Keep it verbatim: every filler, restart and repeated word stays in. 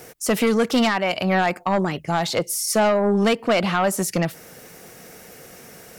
So if you're looking at it and you're like, oh my gosh, it's so liquid, how is this going to